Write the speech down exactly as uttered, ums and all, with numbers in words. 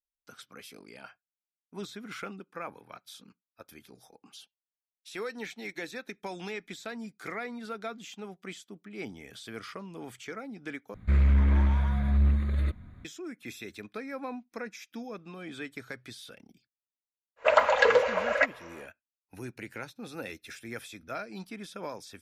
— так спросил я. — Вы совершенно правы, Ватсон, — ответил Холмс. Сегодняшние газеты полны описаний крайне загадочного преступления, совершенного вчера недалеко. Интересуетесь этим, то я вам прочту одно из этих описаний. — Ответил я. — Вы прекрасно знаете, что я всегда интересовался